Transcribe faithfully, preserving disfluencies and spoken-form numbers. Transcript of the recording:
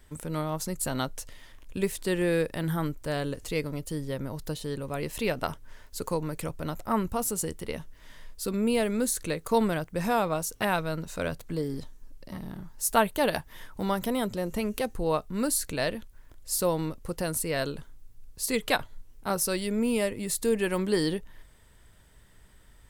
för några avsnitt sedan att lyfter du en hantel tre gånger tio med åtta kilo varje fredag så kommer kroppen att anpassa sig till det. Så mer muskler kommer att behövas även för att bli eh, starkare. Och man kan egentligen tänka på muskler som potentiell styrka. Alltså ju mer, ju större de blir,